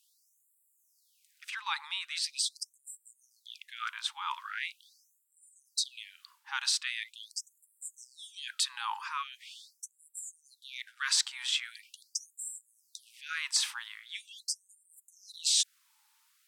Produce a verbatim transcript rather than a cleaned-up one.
If you're like me, these are the sorts of things that look good as well, right? To know how to stay engaged. To know how it rescues you and provides for you. You want to